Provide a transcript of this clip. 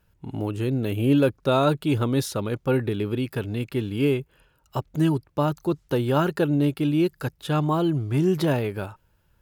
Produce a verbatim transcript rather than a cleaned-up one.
मुझे नहीं लगता कि हमें समय पर डिलीवरी करने के लिए अपने उत्पाद को तैयार करने के लिए कच्चा माल मिल जाएगा।